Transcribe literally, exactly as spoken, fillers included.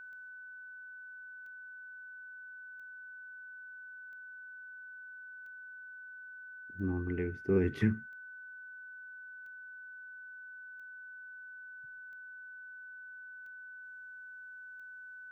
No, no le he visto, de hecho.